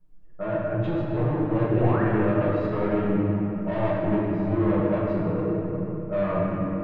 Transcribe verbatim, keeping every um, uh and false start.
I, I just don't like the idea of starting off with zero flexibility. Um,